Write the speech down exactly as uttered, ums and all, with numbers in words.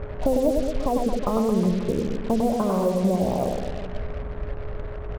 Her lips tightened ominously, and her eyes narrowed.